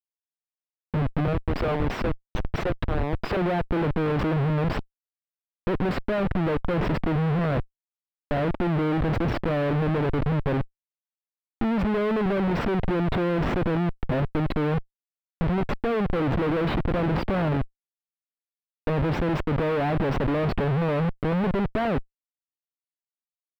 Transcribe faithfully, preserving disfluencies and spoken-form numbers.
And the love was always so, so tall, so wrapped in the boy's lineaments. It was far from their closest in her heart. Life remained as a star in her limited heaven. He was the only one who seemed to enjoy sitting, talking to her, and he explained things in a way she could understand. Ever since the day Agnes had lost her hair, there had been fights.